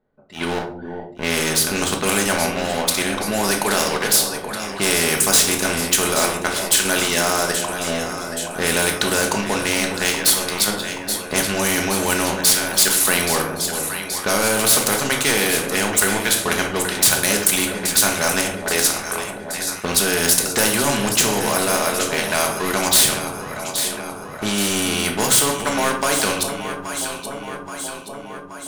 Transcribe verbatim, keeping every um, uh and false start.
activo. Es- nosotros le llamamos, tienen como decoradores que facilitan mucho la, la funcionalidad, de como, eh, la lectura de componentes y eso. Entonces es muy, muy bueno ese, ese framework. Cabe resaltar también que es un framework que, por ejemplo, utiliza Netflix, utilizan grandes empresas. Entonces te ayuda mucho a, la- a lo que es la programación. Y vos sos programador Python.